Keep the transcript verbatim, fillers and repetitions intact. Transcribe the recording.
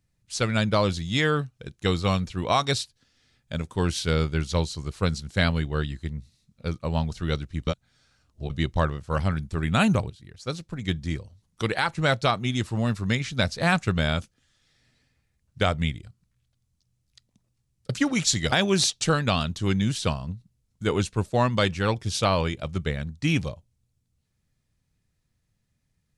seventy-nine dollars a year. It goes on through August. And, of course, uh, there's also the friends and family where you can, uh, along with three other people, will be a part of it for one hundred thirty-nine dollars a year. So that's a pretty good deal. Go to aftermath dot media for more information. That's aftermath dot media. A few weeks ago, I was turned on to a new song that was performed by Gerald Casale of the band Devo.